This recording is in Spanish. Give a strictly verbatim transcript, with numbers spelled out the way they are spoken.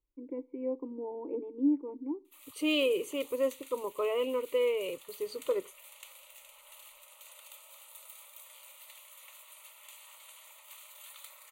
siempre han sido como enemigos, ¿no? Sí, sí, pues es que como Corea del Norte, pues es súper ex-